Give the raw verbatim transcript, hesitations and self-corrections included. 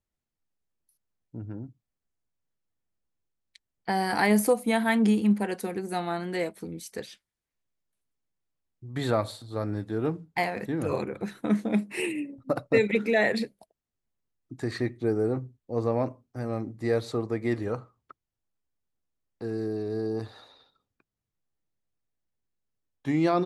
Hı hı. Ee, Ayasofya hangi imparatorluk zamanında yapılmıştır? Bizans zannediyorum. Değil Evet, mi? doğru. Tebrikler. Teşekkür ederim. O zaman hemen diğer soru da geliyor. Ee, dünyanın